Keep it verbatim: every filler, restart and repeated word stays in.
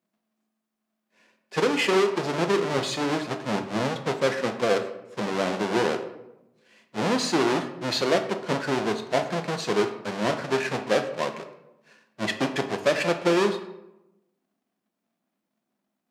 Today's show is another in our series looking at women's professional golf from around the world. In this series, we select a country that's often considered a non-traditional golf market. We speak to professional players